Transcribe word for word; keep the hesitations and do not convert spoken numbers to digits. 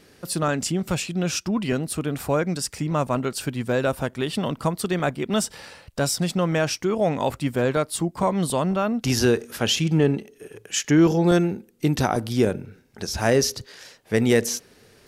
nationalen Team verschiedene Studien zu den Folgen des Klimawandels für die Wälder verglichen und kommt zu dem Ergebnis, dass nicht nur mehr Störungen auf die Wälder zukommen, sondern diese verschiedenen Störungen interagieren. Das heißt, wenn jetzt